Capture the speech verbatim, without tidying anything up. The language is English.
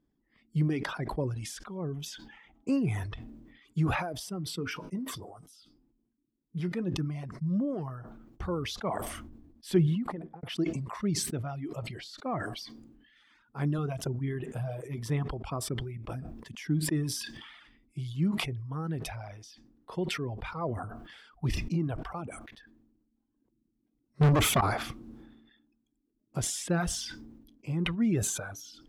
you make high-quality scarves, and you have some social influence, you're going to demand more per scarf. So you can actually increase the value of your scarves. I know that's a weird uh, example possibly, but the truth is you can monetize cultural power within a product. Number five, assess and reassess